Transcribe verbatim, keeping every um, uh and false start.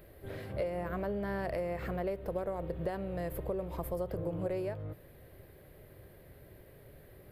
عملنا حملات تبرع بالدم في كل محافظات الجمهورية.